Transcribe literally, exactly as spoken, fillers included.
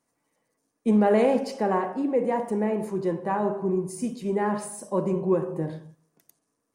In maletg ch'el ha immediatamein fugentau cun in sitg vinars ord in guoter.